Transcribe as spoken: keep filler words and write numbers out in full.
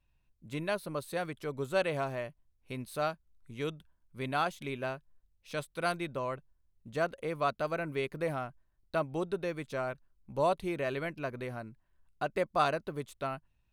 ਜਿਨ੍ਹਾਂ ਸਮੱਸਿਆ ਵਿੱਚੋਂ ਗੁਜ਼ਰ ਰਿਹਾ ਹੈ, ਹਿੰਸਾ, ਯੁੱਧ, ਵਿਨਾਸ਼ਲੀਲਾ, ਸ਼ਸਤਰਾਂ ਦੀ ਦੌੜ, ਜਦ ਇਹ ਵਾਤਾਵਰਣ ਵੇਖਦੇ ਹਾਂ ਤਾਂ ਬੁੱਧ ਦੇ ਵਿਚਾਰ ਬਹੁਤ ਹੀ ਰੈਲੇਵੈਂਟ ਲੱਗਦੇ ਹਨ ਅਤੇ ਭਾਰਤ ਵਿੱਚ ਤਾਂ